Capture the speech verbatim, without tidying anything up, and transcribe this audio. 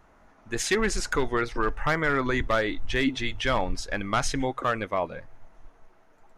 The series' covers were primarily by J. G. Jones and Massimo Carnevale.